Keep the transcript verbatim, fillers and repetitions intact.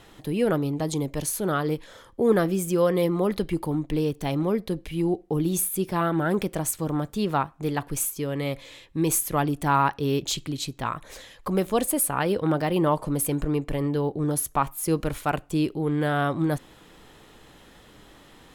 Io una mia indagine personale, una visione molto più completa e molto più olistica ma anche trasformativa della questione mestrualità e ciclicità. Come forse sai o magari no, come sempre mi prendo uno spazio per farti una, una